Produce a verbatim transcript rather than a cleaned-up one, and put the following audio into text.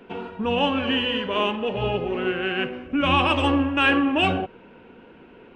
non liba amore, la donna è morta.